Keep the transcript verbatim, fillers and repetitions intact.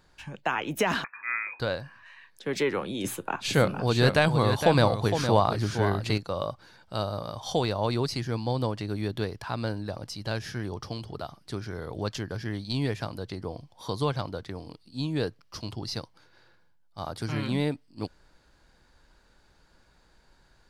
打一架，对，就是这种意思吧。是，我觉得待会儿后面我会说啊，就是这个呃后摇，尤其是 Mono 这个乐队，他们两个吉他是有冲突的，就是我指的是音乐上的这种合作上的这种音乐冲突性啊，就是因为。嗯